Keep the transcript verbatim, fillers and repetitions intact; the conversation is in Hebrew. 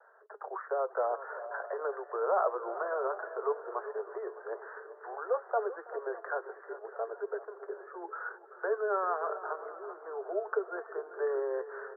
את התחושת האין לנו ברירה, אבל הוא אומר רק השלום זה מה שיביא את זה, והוא לא שם את זה כמרכז השיר, הוא שם את זה בעצם כאיזשהו בין המילים הרהור כזה של